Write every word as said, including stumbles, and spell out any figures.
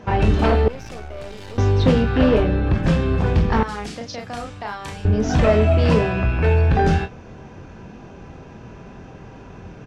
Time of this hotel is three p m and the checkout time is twelve p m